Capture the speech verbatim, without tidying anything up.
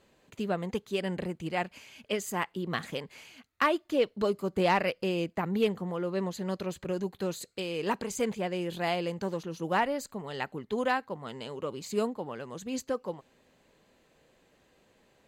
Efectivamente quieren retirar esa imagen. Hay que boicotear eh, también, como lo vemos en otros productos, eh, la presencia de Israel en todos los lugares, como en la cultura, como en Eurovisión, como lo hemos visto, como